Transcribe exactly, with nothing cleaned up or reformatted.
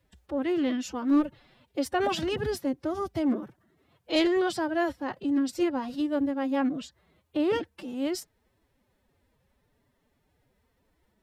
Por Él, en su amor, estamos libres de todo temor. Él nos abraza y nos lleva allí donde vayamos. Él que es